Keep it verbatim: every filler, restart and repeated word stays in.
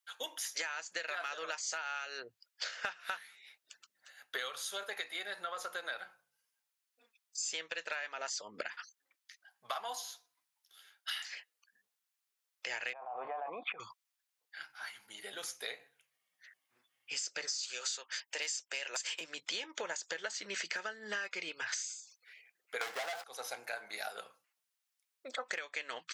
Ups. Ya has derramado la sal. Peor suerte que tienes no vas a tener. Siempre trae mala sombra. ¿Vamos? ¿Te ha regalado ya el anillo? Ay, mírelo usted. Es precioso. Tres perlas. En mi tiempo las perlas significaban lágrimas. Pero ya las cosas han cambiado. Yo creo que no.